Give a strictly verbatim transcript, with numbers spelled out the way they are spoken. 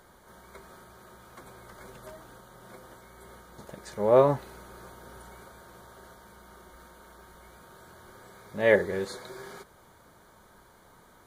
Takes it a while. There it goes.